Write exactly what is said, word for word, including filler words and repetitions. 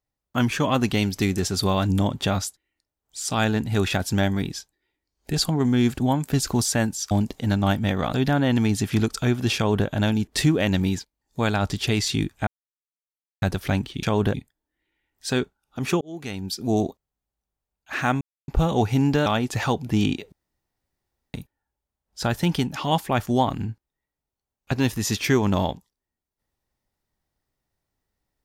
I'm sure other games do this as well and not just Silent Hill Shattered Memories. This one removed one physical sense haunt in a nightmare run. Slow down enemies if you looked over the shoulder and only two enemies were allowed to chase you and had to flank you. Shoulder. So I'm sure all games will hamper or hinder I to help the... So I think in Half-Life one, I don't know if this is true or not,